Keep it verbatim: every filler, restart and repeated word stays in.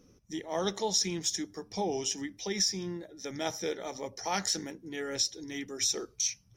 The article seems to propose replacing the method of approximate nearest neighbor search.